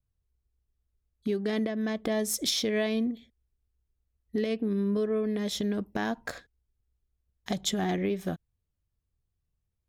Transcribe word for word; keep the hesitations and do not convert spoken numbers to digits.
Uganda Martyrs Shrine, Lake Mburu National Park, Achua River.